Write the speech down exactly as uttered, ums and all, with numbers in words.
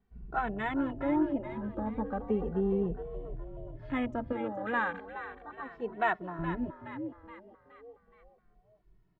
ก่อนหน้านี้ก็ยังเห็นทำตัวปกติดี ใครจะไปรู้ล่ะว่าเราคิดแบบนั้น